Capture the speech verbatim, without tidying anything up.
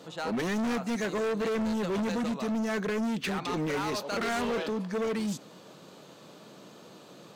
У меня нет никакого времени, вы не будете меня ограничивать, у меня есть право тут говорить.